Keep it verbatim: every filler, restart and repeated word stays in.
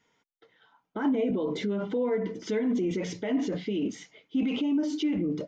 Unable to afford Czerny's expensive fees, he became a student